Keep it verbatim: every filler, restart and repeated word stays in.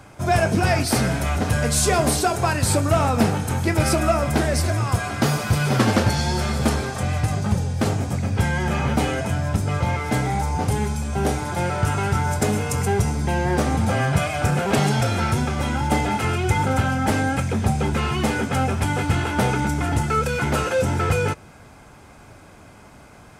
Better place and show somebody some love. Give it some love, Chris. Come on.